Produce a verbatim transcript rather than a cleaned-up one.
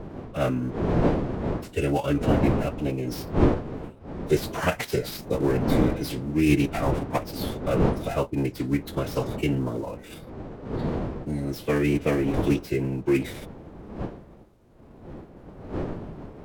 Um, you know, what I'm finding happening is this practice that we're into is a really powerful practice um, for helping me to root myself in my life. And it's very, very fleeting, brief.